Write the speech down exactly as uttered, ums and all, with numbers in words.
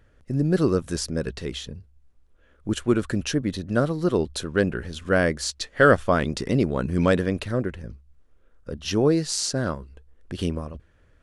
In the middle of this meditation, which would have contributed not a little to render his rags terrifying to anyone who might have encountered him, a joyous sound became audible.